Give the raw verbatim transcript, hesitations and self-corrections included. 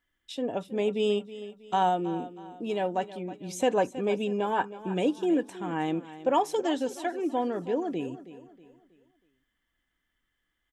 Of maybe um you know like you you said, like maybe not making the time, but also there's a certain vulnerability